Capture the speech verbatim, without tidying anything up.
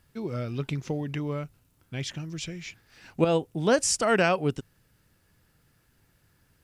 Uh, looking forward to a nice conversation. Well, let's start out with